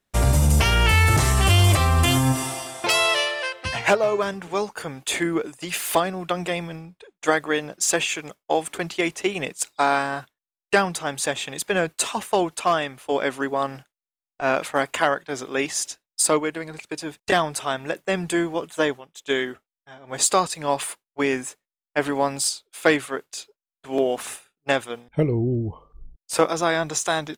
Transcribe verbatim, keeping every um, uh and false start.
Hello and welcome to the final Dungamen Dragrin session of twenty eighteen. It's a downtime session. It's been a tough old time for everyone, uh, for our characters at least. So we're doing a little bit of downtime. Let them do what they want to do. Uh, and we're starting off with everyone's favourite dwarf, Nevin. Hello. So as I understand it,